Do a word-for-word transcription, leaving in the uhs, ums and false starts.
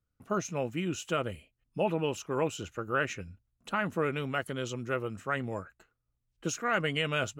Personal View Study, Multiple Sclerosis Progression, Time for a New Mechanism-Driven Framework. Describing M S